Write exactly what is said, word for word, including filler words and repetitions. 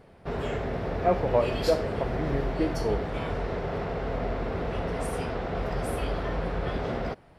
Alcohol is just a convenient thing to